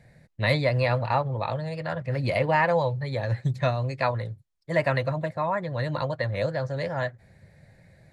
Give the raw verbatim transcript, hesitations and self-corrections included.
Nãy giờ nghe ông bảo ông bảo cái đó là cái nó dễ quá đúng không? Bây giờ cho ông cái câu này, với lại câu này cũng không phải khó, nhưng mà nếu mà ông có tìm hiểu thì ông sẽ biết thôi.